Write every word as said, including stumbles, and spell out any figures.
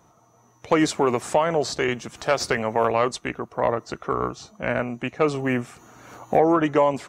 place where the final stage of testing of our loudspeaker products occurs. And because we've already gone through